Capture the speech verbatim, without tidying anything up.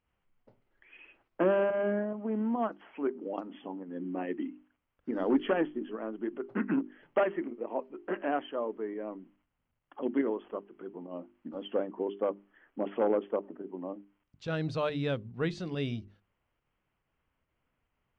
Uh, we might slip one song in there, maybe. You know, we change things around a bit, but basically the hot, our show will be um, will be all the stuff that people know. You know, Australian core stuff, my solo stuff that people know. James, I uh, recently